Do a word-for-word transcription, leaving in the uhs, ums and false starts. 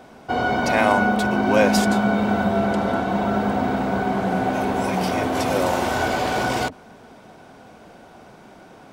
town to the west. I can't tell.